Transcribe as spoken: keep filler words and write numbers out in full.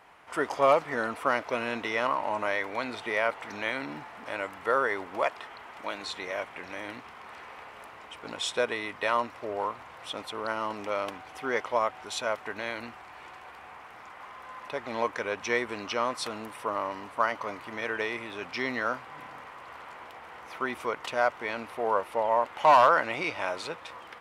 Country Club here in Franklin, Indiana on a Wednesday afternoon, and a very wet Wednesday afternoon. It's been a steady downpour since around um, three o'clock this afternoon. Taking a look at a Javen Johnson from Franklin Community. He's a junior, three foot tap in for a far par, and he has it.